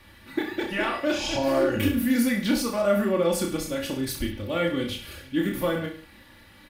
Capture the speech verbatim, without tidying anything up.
Yeah. Hard. Confusing just about everyone else who doesn't actually speak the language. You can find me